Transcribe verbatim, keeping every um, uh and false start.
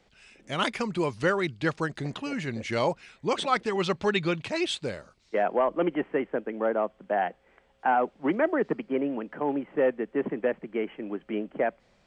And I come to a very different conclusion, Joe. Looks like there was a pretty good case there. Yeah, well, let me just say something right off the bat. Uh, remember at the beginning when Comey said that this investigation was being kept